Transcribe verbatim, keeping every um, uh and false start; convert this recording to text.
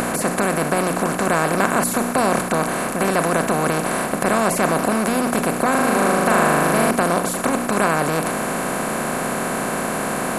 settore dei beni culturali, ma a supporto dei lavoratori. Però siamo convinti che quando diventano strutturali